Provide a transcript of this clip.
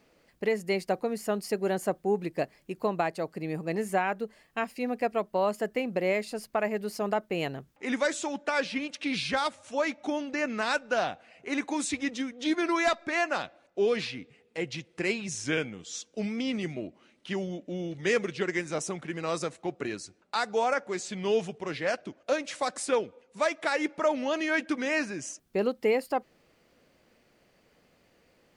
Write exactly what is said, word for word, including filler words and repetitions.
Presidente da Comissão de Segurança Pública e Combate ao Crime Organizado, afirma que a proposta tem brechas para a redução da pena. Ele vai soltar gente que já foi condenada. Ele conseguiu diminuir a pena. Hoje é de três anos, o mínimo que o, o membro de organização criminosa ficou preso. Agora, com esse novo projeto, antifacção, vai cair para um ano e oito meses. Pelo texto, a